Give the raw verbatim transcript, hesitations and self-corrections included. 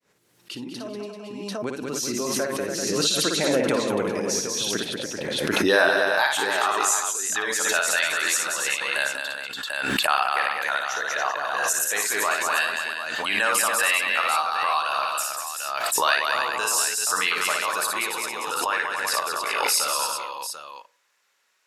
Can you tell me, can you tell me what the placebo effect is? Let's just pretend I don't know what it is. Just pretend, just pretend. Yeah, actually, I was doing some testing recently and, and uh, getting kind of tricked out by this. It's basically like when you know something about the product, like, oh, this, for me, it was like, oh, this wheel is a little bit lighter than this other wheel, so...